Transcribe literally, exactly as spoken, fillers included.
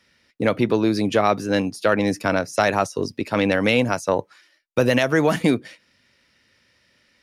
you know, people losing jobs and then starting these kind of side hustles, becoming their main hustle. But then everyone who